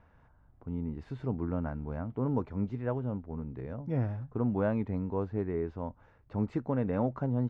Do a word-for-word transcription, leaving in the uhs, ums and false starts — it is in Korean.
본인이 이제 스스로 물러난 모양 또는 뭐 경질이라고 저는 보는데요. 예. 그런 모양이 된 것에 대해서 정치권의 냉혹한